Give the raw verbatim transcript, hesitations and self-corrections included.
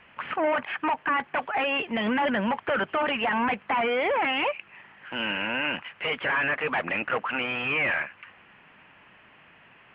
ស្ងួតមកកើតទុកអីនឹងនៅនឹងមុខទូរទស្សន៍យ៉ាងម៉េចទៅហ៎ហឹមភាគច្រើនណាគឺបែបហ្នឹងគ្រប់គ្នា